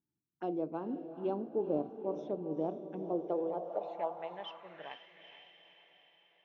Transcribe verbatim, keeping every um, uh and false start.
A llevant hi ha un cobert força modern amb el teulat parcialment esfondrat.